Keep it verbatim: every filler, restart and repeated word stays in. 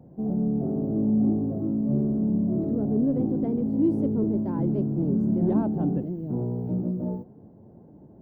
Du, aber nur wenn du deine Füße vom Pedal wegnimmst. Ja, ja Tante. Ja.